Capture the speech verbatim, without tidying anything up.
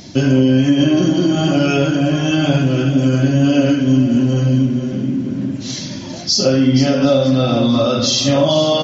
سيدنا الشام